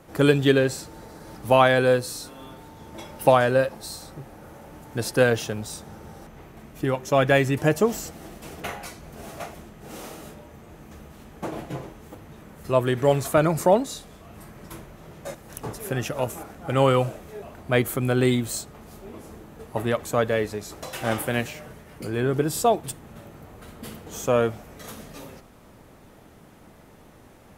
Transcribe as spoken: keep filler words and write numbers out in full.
calendulas, violas, violets, nasturtiums. A few oxeye daisy petals. Lovely bronze fennel fronds. And to finish it off, an oil made from the leaves of the oxeye daisies. And finish a little bit of salt. So